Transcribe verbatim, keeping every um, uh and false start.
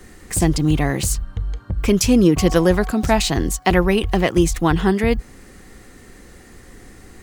centimeters. Continue to deliver compressions at a rate of at least one hundred